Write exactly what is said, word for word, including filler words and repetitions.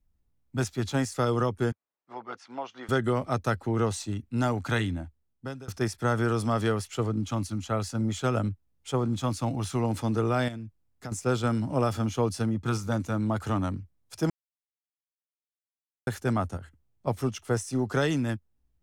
bezpieczeństwa Europy wobec możliwego ataku Rosji na Ukrainę. Będę w tej sprawie rozmawiał z przewodniczącym Charlesem Michelem, przewodniczącą Ursulą von der Leyen, kanclerzem Olafem Scholzem i prezydentem Macronem. W tym tematach, oprócz kwestii Ukrainy,